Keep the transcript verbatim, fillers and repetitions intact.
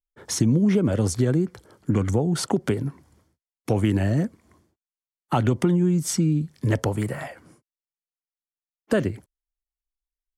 si můžeme rozdělit do dvou skupin. Povinné a doplňující nepovinné. Tedy